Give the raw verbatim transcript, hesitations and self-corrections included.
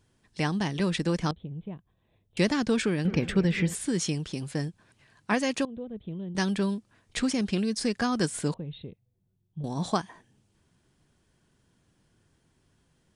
两百六十多条评价，绝大多数人给出的是四星评分。而在众多的评论当中，出现频率最高的词汇是魔幻。